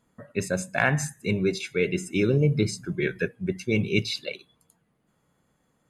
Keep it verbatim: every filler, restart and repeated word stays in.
is a stance in which weight is evenly distributed between each leg.